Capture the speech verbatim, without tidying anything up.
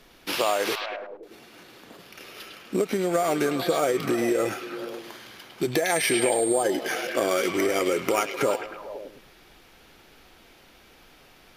Inside. Looking around inside, the uh, the dash is all white. Uh, we have a black felt